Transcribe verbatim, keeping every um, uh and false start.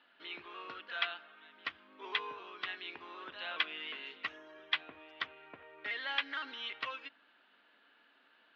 Mingota, oh, mi mingota we. Ela no mi ovi.